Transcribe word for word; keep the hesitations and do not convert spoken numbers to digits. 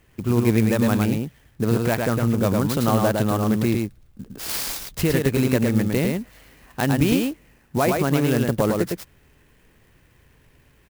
people were giving them money. There was a crackdown from the government, so now that anonymity theoretically can be maintained. And B, white money will enter politics.